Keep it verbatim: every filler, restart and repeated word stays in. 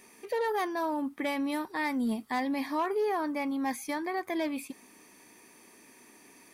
El título ganó un premio Annie al mejor guion de animación de la televisión.